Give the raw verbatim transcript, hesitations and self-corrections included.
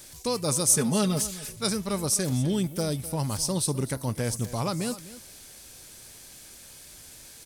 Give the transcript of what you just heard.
todas as semanas, trazendo para você muita informação sobre o que acontece no parlamento.